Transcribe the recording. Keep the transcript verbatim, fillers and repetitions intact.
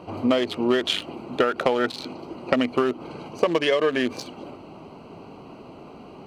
nice, rich, dark colors coming through. Some of the outer leaves